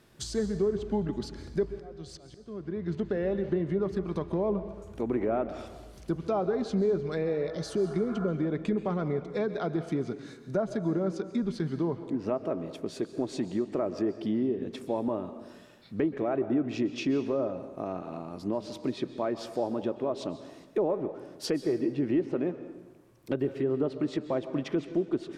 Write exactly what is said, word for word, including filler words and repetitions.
Servidores públicos. Deputado Sargento Rodrigues, do P L, bem-vindo ao Sem Protocolo. Muito obrigado. Deputado, é isso mesmo, é, a sua grande bandeira aqui no Parlamento é a defesa da segurança e do servidor? Exatamente, você conseguiu trazer aqui de forma bem clara e bem objetiva as nossas principais formas de atuação. É óbvio, sem perder de vista, né, a defesa das principais políticas públicas